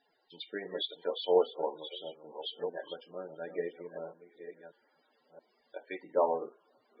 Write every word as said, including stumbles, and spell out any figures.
It's pretty much I felt sorry for him. I was spending that much money, and I gave him a, a fifty dollar